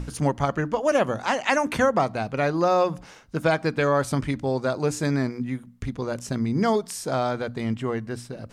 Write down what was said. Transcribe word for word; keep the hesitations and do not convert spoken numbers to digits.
it's more popular, but whatever. I, I don't care about that, but I love the fact that there are some people that listen and you people that send me notes uh, that they enjoyed this episode.